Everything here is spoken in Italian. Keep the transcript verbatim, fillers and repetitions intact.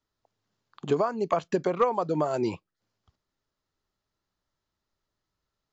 Giovanni parte per Roma domani.